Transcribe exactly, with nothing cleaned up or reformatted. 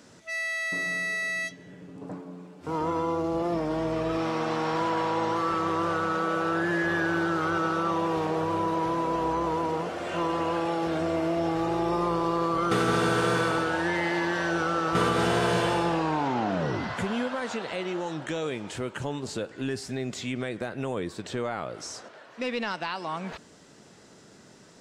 Anyone going to a concert listening to you make that noise for two hours? Maybe not that long.